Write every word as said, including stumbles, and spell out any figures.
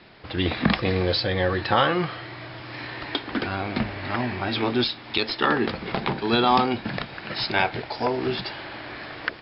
To be cleaning this thing every time. Um, well, might as well just get started. Put the lid on, snap it closed.